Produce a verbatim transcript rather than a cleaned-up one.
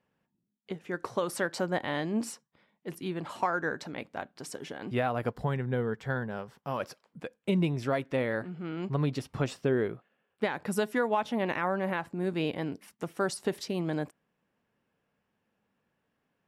if you're closer to the end, it's even harder to make that decision. Yeah, like a point of no return of, oh, it's the ending's right there. Mm-hmm. Let me just push through. Yeah, because if you're watching an hour and a half movie and the first fifteen minutes